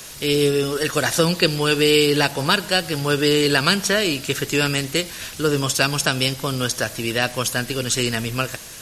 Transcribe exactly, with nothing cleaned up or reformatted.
eh, el corazón que mueve la comarca, que mueve La Mancha y que efectivamente lo demostramos también con nuestra actividad constante y con ese dinamismo.